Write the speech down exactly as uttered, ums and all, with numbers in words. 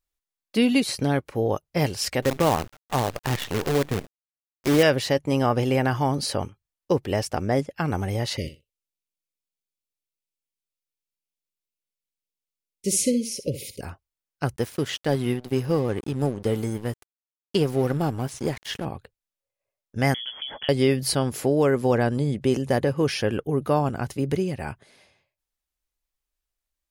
Du lyssnar på Älskade barn av Ashley Audrey. I översättning av Helena Hansson. Uppläst av mig, Anna-Maria Kjell. Det sägs ofta att det första ljud vi hör i moderlivet är vår mammas hjärtslag. Men ljud som får våra nybildade hörselorgan att vibrera